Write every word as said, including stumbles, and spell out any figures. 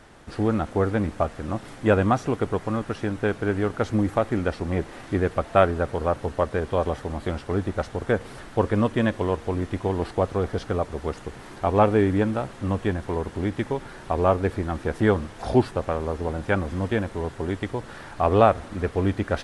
suben, acuerden y pacten, ¿no? Y además lo que propone el presidente Pérez de Orca es muy fácil de asumir y de pactar y de acordar por parte de todas las formaciones políticas. ¿Por qué? Porque no tiene color político los cuatro ejes que él ha propuesto. Hablar de vivienda no tiene color político, hablar de financiación justa para los valencianos no tiene color político, hablar de políticas